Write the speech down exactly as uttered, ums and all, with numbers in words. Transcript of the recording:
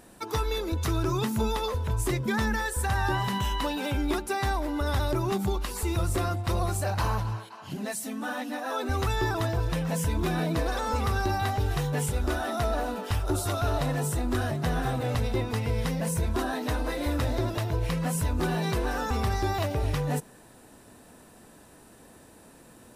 Mimi turufu sigarasa mwenye nyota ya umaarufu sio za kosa. Ah, nasemana na wewe, nasemana na wewe, nasemana usoe, nasemana wewe, nasemana wewe, nasemana wewe.